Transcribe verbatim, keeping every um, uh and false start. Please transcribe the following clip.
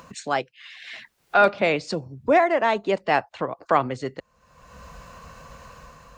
It's like, okay, so where did I get that thro from? Is it the